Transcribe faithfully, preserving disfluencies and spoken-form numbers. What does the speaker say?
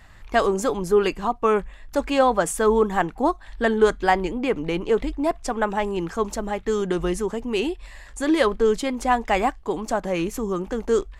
Theo ứng dụng du lịch Hopper, Tokyo và Seoul, Hàn Quốc lần lượt là những điểm đến yêu thích nhất trong năm hai nghìn không trăm hai mươi tư đối với du khách Mỹ. Dữ liệu từ chuyên trang Kayak cũng cho thấy xu hướng tương tự.